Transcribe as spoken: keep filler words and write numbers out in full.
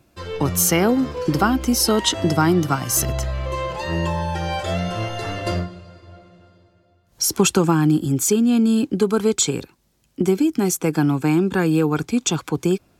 Odsev dva tisoč dvaindvajset. Spoštovani in cenjeni, dober večer. devetnajstega novembra je v Vrtičah potekal